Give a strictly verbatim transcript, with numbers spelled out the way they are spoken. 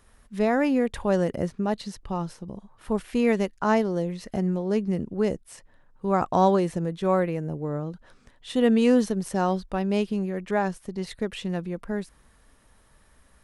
Vary your toilet as much as possible, for fear that idlers and malignant wits, who are always a majority in the world, should amuse themselves by making your dress the description of your person.